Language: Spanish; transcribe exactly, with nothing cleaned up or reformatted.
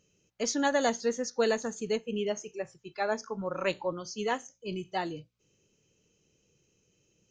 Es una de las tres escuelas así definidas y clasificadas como reconocidas en Italia.